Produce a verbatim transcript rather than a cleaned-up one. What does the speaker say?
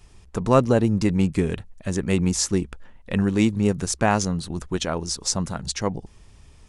The bloodletting did me good, as it made me sleep, and relieved me of the spasms with which I was sometimes troubled.